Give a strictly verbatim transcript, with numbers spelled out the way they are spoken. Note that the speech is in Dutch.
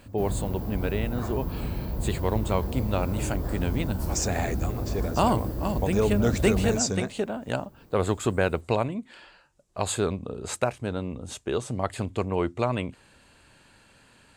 Poort stond op nummer één en zo. Zeg, waarom zou Kim daar niet van kunnen winnen? Wat zei hij dan als je dat ah, ah, denk, je dat? Denk, je dat? denk je dat? Ja, dat was ook zo bij de planning. Als je start met een speelster, maak je een toernooiplanning.